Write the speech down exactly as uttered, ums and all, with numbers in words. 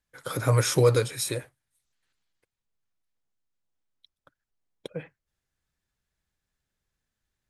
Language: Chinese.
和他们说的这些。对。